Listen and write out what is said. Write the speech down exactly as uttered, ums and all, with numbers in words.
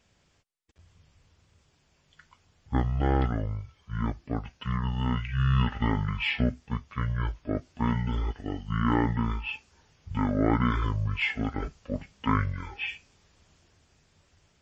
Ganaron, y a partir de allí realizó pequeños papeles radiales de varias emisoras porteñas.